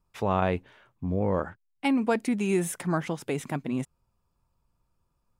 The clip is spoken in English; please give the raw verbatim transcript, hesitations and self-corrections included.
fly more. And what do these commercial space companies